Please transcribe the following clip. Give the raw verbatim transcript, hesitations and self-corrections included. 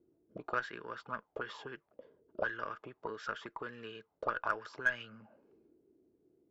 Because it was not pursued, a lot of people subsequently thought I was lying.